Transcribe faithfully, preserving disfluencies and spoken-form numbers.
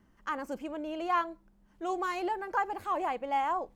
อ่านหนังสือพิมพ์วันนี้หรือยังรู้ไหมเรื่องนั้นก็เป็นข่าวใหญ่ไปแล้ว